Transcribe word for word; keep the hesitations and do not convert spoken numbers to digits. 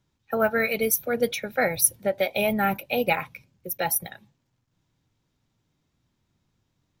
However, it is for the traverse that the Eannacht Éigeach is best known.